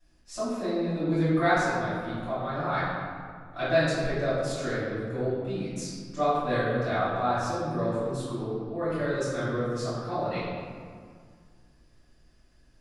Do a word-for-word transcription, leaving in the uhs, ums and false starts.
Something in the withered grass at my feet caught my eye. I bent to pick up a string of gold beads, dropped there no doubt by some girl from the school or a careless member of the summer colony.